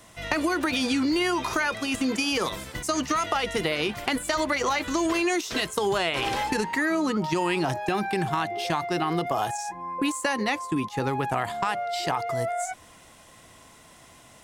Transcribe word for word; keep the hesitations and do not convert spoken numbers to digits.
And we're bringing you new crowd-pleasing deals. So drop by today and celebrate life the Wiener Schnitzel way. To the girl enjoying a Dunkin' hot chocolate on the bus, we sat next to each other with our hot chocolates.